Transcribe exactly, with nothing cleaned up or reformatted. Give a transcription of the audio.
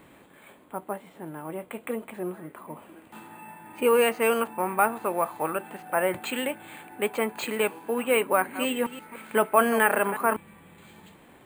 papas y zanahoria. ¿Qué creen que se nos antojó? Sí, voy a hacer unos pambazos o guajolotes. Para el chile le echan chile puya y guajillo, lo ponen a remojar.